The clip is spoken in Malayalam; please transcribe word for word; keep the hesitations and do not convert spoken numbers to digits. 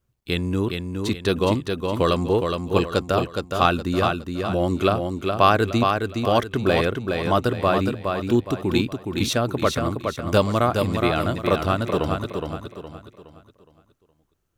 എന്നൂർ, ചിറ്റഗോങ്, കൊളംബോ, കൊൽക്കത്ത, ഹാൽദിയ, മോംഗ്ല, പാരദീപ്, പോർട്ട് ബ്ലെയർ, മദർബാരി, തൂത്തുക്കുടി, വിശാഖപട്ടണം, ധമ്ര എന്നിവയാണ് പ്രധാന തുറമുഖങ്ങൾ.